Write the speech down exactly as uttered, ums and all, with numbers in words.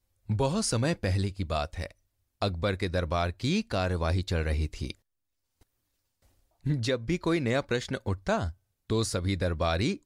बहुत समय पहले की बात है। अकबर के दरबार की कार्यवाही चल रही थी। जब भी कोई नया प्रश्न उठता तो सभी दरबारी